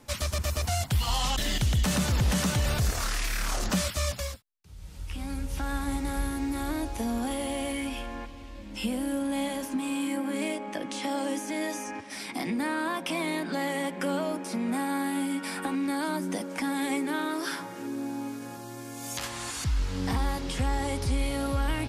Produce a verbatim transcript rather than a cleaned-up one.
Can't find another way. You left me with the choices, and I can't let go tonight. I'm not that kind of. I tried to warn